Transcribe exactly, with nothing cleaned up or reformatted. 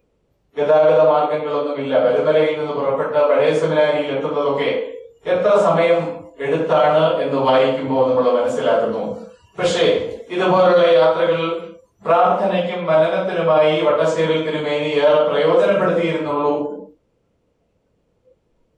ഗതാഗത മാർഗങ്ങളൊന്നുമില്ല. പരുമലയിൽ നിന്ന് പുറപ്പെട്ട പഴയ സെമിനാരിയിൽ എത്തുന്നതൊക്കെ എത്ര സമയം എടുത്താണ് എന്ന് വായിക്കുമ്പോൾ നമ്മൾ മനസ്സിലാക്കുന്നു. പക്ഷേ ഇതുപോലുള്ള യാത്രകൾ പ്രാർത്ഥനയ്ക്കും മനനത്തിനുമായി വട്ടശ്ശേരിൽ തിരുമേനി ഏറെ പ്രയോജനപ്പെടുത്തിയിരുന്നുള്ളൂ